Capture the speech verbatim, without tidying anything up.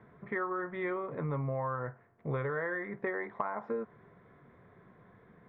peer review in the more literary theory classes.